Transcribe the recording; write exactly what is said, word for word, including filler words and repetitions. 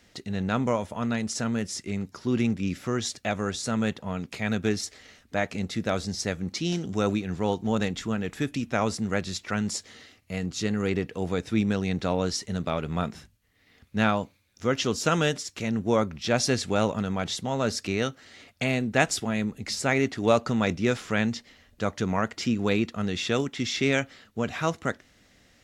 in a number of online summits, including the first ever summit on cannabis back in two thousand seventeen, where we enrolled more than two hundred fifty thousand registrants and generated over three million dollars in about a month. Now, virtual summits can work just as well on a much smaller scale, and that's why I'm excited to welcome my dear friend, Doctor Mark T. Wade, on the show to share what health practitioners